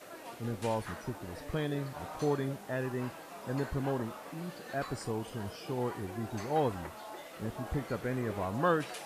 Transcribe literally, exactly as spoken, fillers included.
It involves meticulous planning, recording, editing, and then promoting each episode to ensure it reaches all of you. And if you picked up any of our merch,